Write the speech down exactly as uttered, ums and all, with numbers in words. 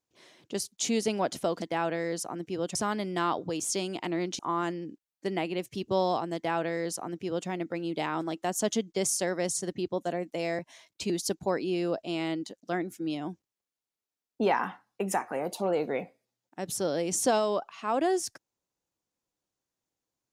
just choosing what to focus on the doubters, on the people on, and not wasting energy on the negative people, on the doubters, on the people trying to bring you down. Like, that's such a disservice to the people that are there to support you and learn from you. Yeah, exactly. I totally agree. Absolutely. So how does